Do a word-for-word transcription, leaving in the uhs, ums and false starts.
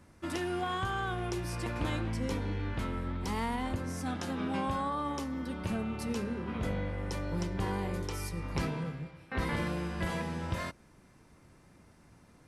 Two arms to cling to and something warm to come to when nights are cold.